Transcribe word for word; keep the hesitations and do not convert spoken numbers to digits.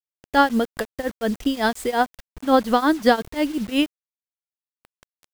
धार्मिक कट्टरपंथियें आसेआ नौजवान जागतै गी बे